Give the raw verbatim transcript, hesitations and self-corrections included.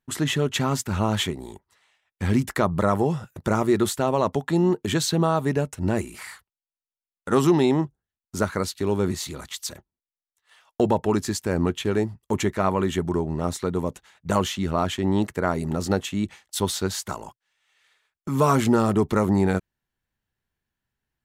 uslyšel část hlášení. Hlídka Bravo právě dostávala pokyn, že se má vydat na jih. Rozumím, zachrastilo ve vysílačce. Oba policisté mlčeli, očekávali, že budou následovat další hlášení, která jim naznačí, co se stalo. Vážná dopravní ne...